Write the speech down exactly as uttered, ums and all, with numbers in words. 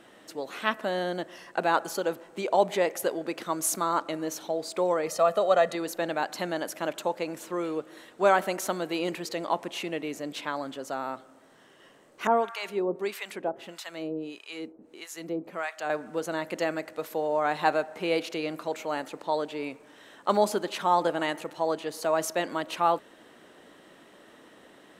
will happen, about the sort of the objects that will become smart in this whole story. So I thought what I'd do is spend about ten minutes kind of talking through where I think some of the interesting opportunities and challenges are. Harold gave you a brief introduction to me. It is indeed correct. I was an academic before. I have a PhD in cultural anthropology. I'm also the child of an anthropologist, so I spent my child